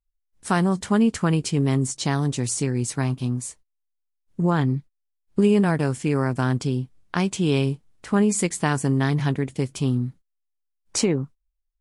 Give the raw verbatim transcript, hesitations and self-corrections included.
Final twenty twenty-two Men's Challenger Series Rankings. one. Leonardo Fioravanti, I T A, twenty-six thousand nine hundred fifteen. two.